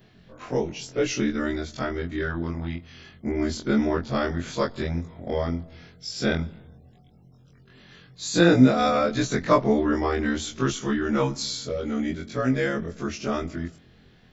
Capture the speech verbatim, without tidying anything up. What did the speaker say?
approach, especially during this time of year when we when we spend more time reflecting on sin. Sin, uh, just a couple reminders. First, for your notes, uh, no need to turn there, but First John three